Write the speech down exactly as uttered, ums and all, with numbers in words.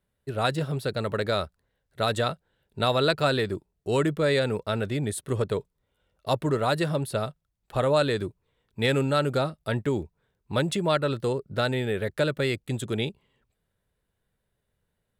రాజహంస కనపడగా రాజా నావల్ల కాలేదు ఓడిపోయాను అన్నది నిస్పృహతో అప్పుడు రాజహంస ఫరవాలేదు నేనున్నానుగా అంటూ మంచి మాటలతో దానిని రెక్కలపై ఎక్కించుకుని.